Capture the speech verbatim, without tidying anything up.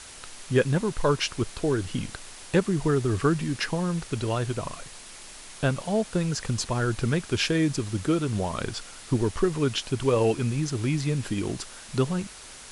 yet never parched with torrid heat. Everywhere their verdure charmed the delighted eye. And all things conspired to make the shades of the good and wise, who were privileged to dwell in these Elysian fields, delight